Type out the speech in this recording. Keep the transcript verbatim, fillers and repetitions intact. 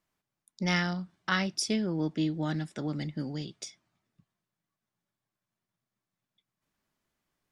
Now, I too will be one of the women who wait.